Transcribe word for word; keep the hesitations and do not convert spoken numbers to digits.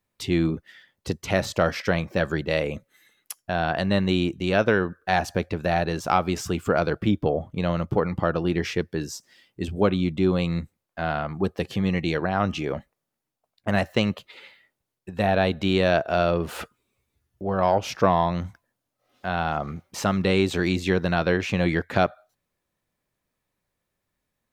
to to test our strength every day. Uh, and then the the other aspect of that is obviously for other people. You know, an important part of leadership is is what are you doing um, with the community around you? And I think that idea of we're all strong. Um, some days are easier than others. You know, your cup